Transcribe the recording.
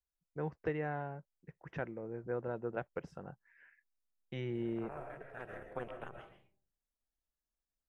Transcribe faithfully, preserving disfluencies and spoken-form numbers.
Me gustaría escucharlo desde otras, de otras personas. Y A ver, a ver, cuéntame.